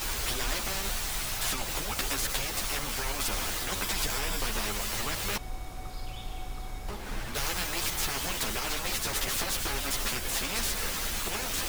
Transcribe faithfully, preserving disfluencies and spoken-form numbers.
Bleibe so gut es geht im Browser. Logge dich ein bei deinem Webmail. Lade nichts herunter, lade nichts auf die Festplatte des P Cs und